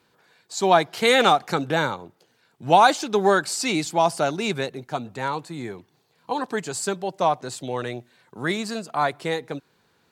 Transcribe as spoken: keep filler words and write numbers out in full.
So I cannot come down. Why should the work cease whilst I leave it and come down to you? I want to preach a simple thought this morning. Reasons I can't come.